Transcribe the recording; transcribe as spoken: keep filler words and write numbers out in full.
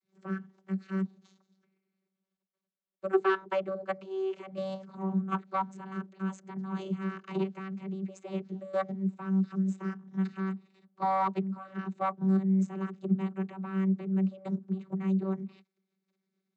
นะคะคุณผู้ฟังไปดูกันที่คดีของน็อตกองสลากพลัสกันหน่อยค่ะอัยการคดีพิเศษเลื่อนฟังคำสั่งนะคะก็เป็นข้อหาฟอกเงินสลากกินแบ่งรัฐบาลเป็นวันที่หนึ่งมิถุนายน